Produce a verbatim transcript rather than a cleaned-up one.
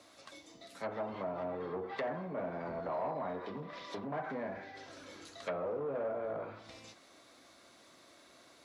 Thanh long mà ruột trắng mà đỏ ngoài cũng cũng mắc nha, cỡ uh,